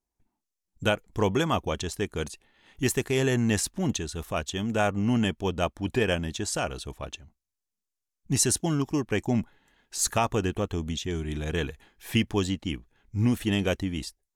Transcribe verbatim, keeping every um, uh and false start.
Dar problema cu aceste cărți este că ele ne spun ce să facem, dar nu ne pot da puterea necesară să o facem. Ni se spun lucruri precum: scapă de toate obiceiurile rele, fii pozitiv, nu fi negativist,